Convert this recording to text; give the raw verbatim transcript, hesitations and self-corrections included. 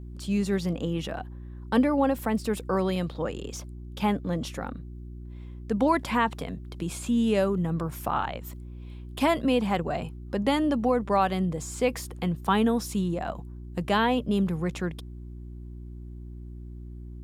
to users in Asia under one of Friendster's early employees, Kent Lindstrom. The board tapped him to be C E O number five. Kent made headway, but then the board brought in the sixth and final C E O, a guy named Richard.